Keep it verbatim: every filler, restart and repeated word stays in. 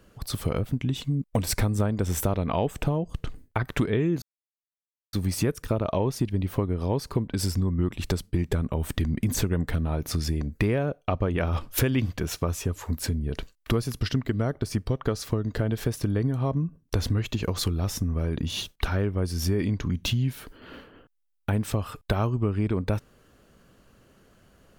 auch zu veröffentlichen. Und es kann sein, dass es da dann auftaucht. Aktuell, so wie es jetzt gerade aussieht, wenn die Folge rauskommt, ist es nur möglich, das Bild dann auf dem Instagram-Kanal zu sehen, der aber ja verlinkt ist, was ja funktioniert. Du hast jetzt bestimmt gemerkt, dass die Podcast-Folgen keine feste Länge haben. Das möchte ich auch so lassen, weil ich teilweise sehr intuitiv einfach darüber rede und das